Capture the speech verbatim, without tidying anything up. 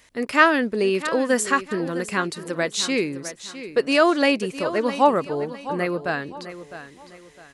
And Karen believed all this happened on account of the red shoes, but the old lady thought they were horrible and they were burnt.